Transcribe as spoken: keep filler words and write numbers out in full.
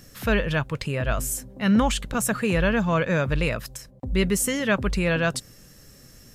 För rapporteras. En norsk passagerare har överlevt. B B C rapporterar att